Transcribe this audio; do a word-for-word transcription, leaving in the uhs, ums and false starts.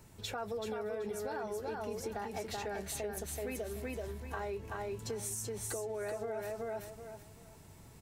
travel on travel your own as well, as well. It gives you that gives extra, that extra sense of freedom. freedom. I, I just, just go wherever, go wherever I